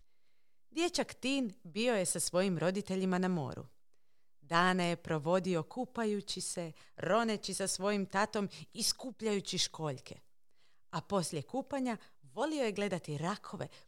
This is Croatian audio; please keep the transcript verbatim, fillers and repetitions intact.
Dječak Tin bio je sa svojim roditeljima na moru. Dane je provodio kupajući se, roneći sa svojim tatom i skupljajući školjke. A poslije kupanja volio je gledati rakove